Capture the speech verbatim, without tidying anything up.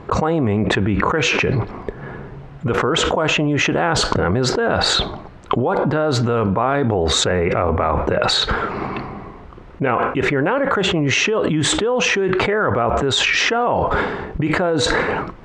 claiming to be Christian, the first question you should ask them is this: what does the Bible say about this? Now, if you're not a Christian, you, should, you still should care about this show, because